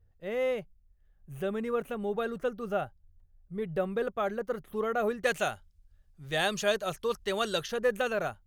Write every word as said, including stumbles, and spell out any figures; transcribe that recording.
ए, जमिनीवरचा मोबाईल उचल तुझा. मी डंबेल पाडलं तर चुराडा होईल त्याचा. व्यायामशाळेत असतोस तेव्हा लक्ष देत जा जरा.